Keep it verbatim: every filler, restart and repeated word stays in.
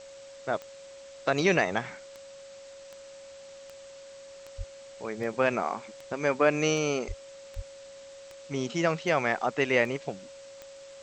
แบบตอนนี้อยู่ไหนนะโอ้ยเมลเบิร์นเหรอแล้วเมลเบิร์นนี่มีที่ท่องเที่ยวไหมออสเตรเลียนี่ผม